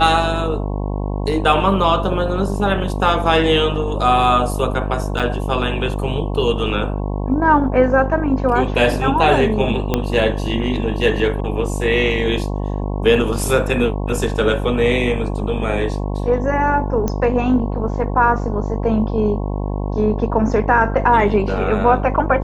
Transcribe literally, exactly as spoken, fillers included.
Ele dá uma nota, mas não necessariamente está avaliando a sua capacidade de falar inglês como um todo, né? Não, exatamente. Eu O acho que teste não não tá ali avalia. como no dia a dia, no dia a dia com vocês, vendo vocês atendendo seus telefonemas e tudo mais. Exato, os perrengues que você passa e você tem que, que, que consertar. Até- Ai, gente, eu vou até Exato. compartilhar